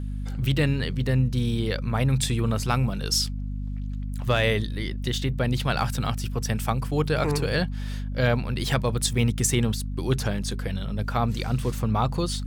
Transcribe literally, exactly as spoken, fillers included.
wie denn, wie denn die Meinung zu Jonas Langmann ist. Weil der steht bei nicht mal achtundachtzig Prozent Fangquote aktuell. Mhm. Ähm, und ich habe aber zu wenig gesehen, um es beurteilen zu können. Und da kam die Antwort von Markus,